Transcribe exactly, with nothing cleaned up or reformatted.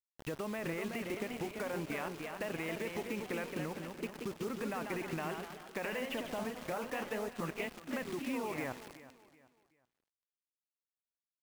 ਜਦੋਂ ਮੈਂ ਰੇਲ ਦੀ ticket book ਕਰਨ ਗਿਆ ਤਾਂ ਰੇਲਵੇ ਬੁਕਿੰਗ ਕਲਰਕ ਨੂੰ ਇੱਕ ਬਜ਼ੁਰਗ ਨਾਗਰਿਕ ਨਾਲ ਕਰੜੇ ਸ਼ਬਦਾਂ ਵਿੱਚ ਗੱਲ ਕਰਦੇ ਹੋਏ ਸੁਣ ਕੇ ਮੈਂ ਦੁਖੀ ਹੋ ਗਿਆ।